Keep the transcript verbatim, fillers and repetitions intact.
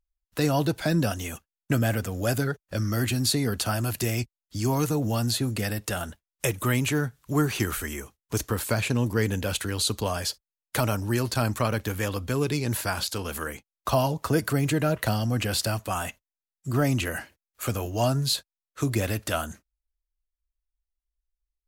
They all depend on you. No matter the weather, emergency, or time of day, you're the ones who get it done. At Grainger, we're here for you with professional-grade industrial supplies. Count on real-time product availability and fast delivery. Call, click Grainger dot com, or just stop by. Grainger, for the ones who get it done.